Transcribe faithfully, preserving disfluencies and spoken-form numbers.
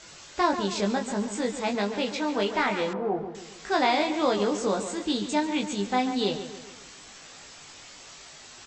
到底什么层次才能被称为大人物？克莱恩若有所思地将日记翻页。